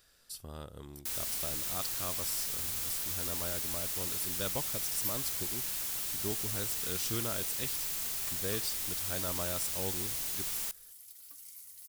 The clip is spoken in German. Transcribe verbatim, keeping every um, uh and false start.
zwar ähm, gab es da ein Artcar, was, äh, was von Heiner Meyer gemalt worden ist. Und wer Bock hat, sich das mal anzugucken, die Doku heißt äh, Schöner als echt, die Welt mit Heiner Meyers Augen. Gibt